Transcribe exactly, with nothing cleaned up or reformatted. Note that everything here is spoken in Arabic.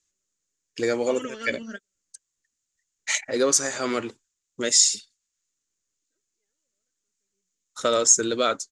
الإجابة غلط. عمره ما غنى مهرجان. إجابة صحيحة يا مارلي. ماشي. خلاص اللي بعده.